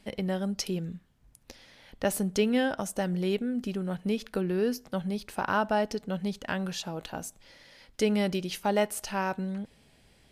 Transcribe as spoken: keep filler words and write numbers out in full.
inneren Themen. Das sind Dinge aus deinem Leben, die du noch nicht gelöst, noch nicht verarbeitet, noch nicht angeschaut hast. Dinge, die dich verletzt haben,